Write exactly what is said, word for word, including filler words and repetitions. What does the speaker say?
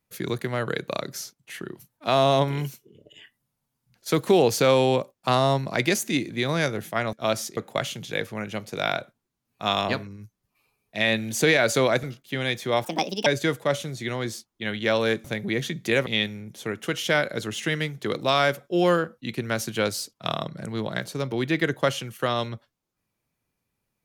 If you look at my raid logs, true. Um, so cool. So um, I guess the the only other final us a question today, if we want to jump to that. Um, yep. And so yeah, so I think Q and A too often. But if you guys do have questions, you can always you know yell it. I think we actually did have in sort of Twitch chat as we're streaming. Do it live, or you can message us um, and we will answer them. But we did get a question from